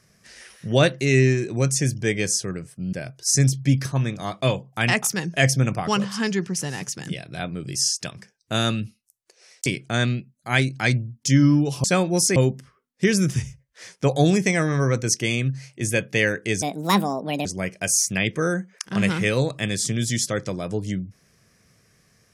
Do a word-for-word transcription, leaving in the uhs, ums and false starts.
What is what's his biggest sort of step since becoming oh I X-Men X-Men Apocalypse one hundred percent X-Men. Yeah, that movie stunk. Um, see, um, I I do so we'll see. Hope. Here's the thing. The only thing I remember about this game is that there is a level where there's like a sniper on uh-huh. a hill, and as soon as you start the level, you